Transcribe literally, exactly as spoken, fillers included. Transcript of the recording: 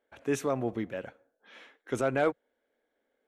This one will be better because I know